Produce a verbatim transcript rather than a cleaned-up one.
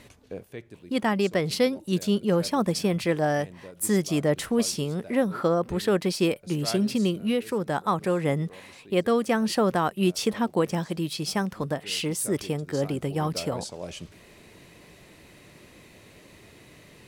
意大利本身已经有效地限制了自己的出行，任何不受这些旅行禁令约束的澳洲人，也都将受到与其他国家和地区相同的十四天隔离的要求。